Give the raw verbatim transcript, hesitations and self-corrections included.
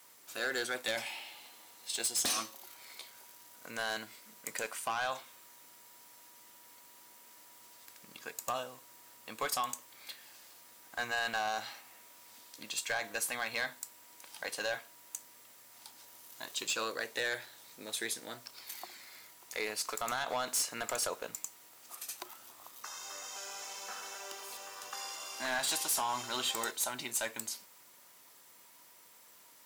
So there it is right there. It's just a song. And then you click File. You click File, Import Song. And then uh, you just drag this thing right here, right to there. That should show it right there, the most recent one. You just click on that once and then press Open. And that's just a song, really short, seventeen seconds.